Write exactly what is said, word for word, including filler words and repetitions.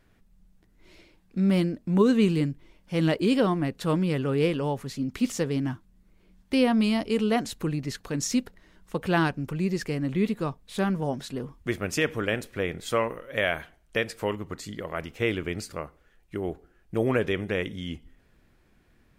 Men modviljen handler ikke om, at Tommy er loyal over for sine pizzavenner. Det er mere et landspolitisk princip, forklarer den politiske analytiker Søren Wormslev. Hvis man ser på landsplan, så er Dansk Folkeparti og Radikale Venstre jo nogle af dem, der i